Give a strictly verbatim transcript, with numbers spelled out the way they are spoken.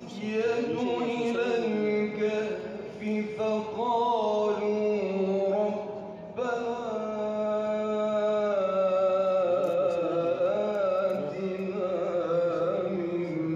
يد إلى الكهف فقالوا ربنا